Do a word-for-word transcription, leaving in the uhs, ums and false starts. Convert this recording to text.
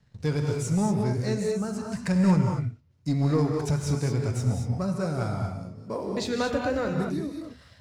סותר את עצמו, ומה זה תקנון, אם הוא לא קצת סותר את עצמו? מה זה... בשביל מה תקנון? בדיוק.